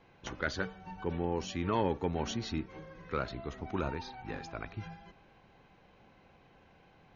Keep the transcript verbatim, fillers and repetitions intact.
Su casa, como si no o como si sí, clásicos populares ya están aquí.